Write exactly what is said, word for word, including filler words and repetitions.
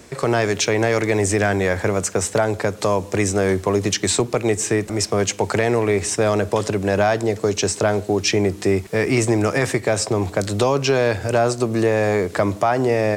Ako najveća i najorganiziranija hrvatska stranka, to priznaju i politički suparnici. Mi smo već pokrenuli sve one potrebne radnje koje će stranku učiniti iznimno efikasnom kad dođe razdoblje kampanje.